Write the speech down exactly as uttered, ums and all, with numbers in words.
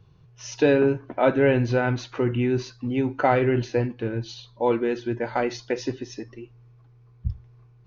Still, other enzymes produce new chiral centers, always with a high specificity.